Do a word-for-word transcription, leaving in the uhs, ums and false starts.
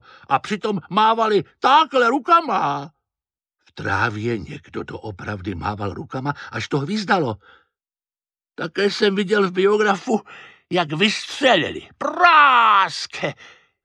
a přitom mávali takhle rukama. V trávě někdo doopravdy mával rukama, až to hvízdalo. Také jsem viděl v biografu, jak vystřelili. Prásk!